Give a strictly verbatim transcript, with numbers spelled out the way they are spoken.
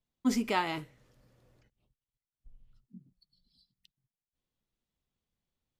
Musica è?